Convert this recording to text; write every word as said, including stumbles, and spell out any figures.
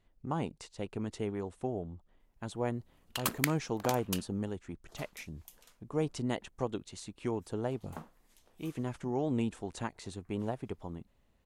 might take a material form, as when, by commercial guidance and military protection, a greater net product is secured to labour, even after all needful taxes have been levied upon it.